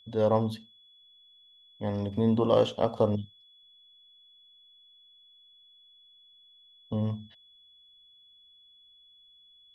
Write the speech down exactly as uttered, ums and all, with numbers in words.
ده رمزي. يعني الاتنين دول أش- أكتر من. مم.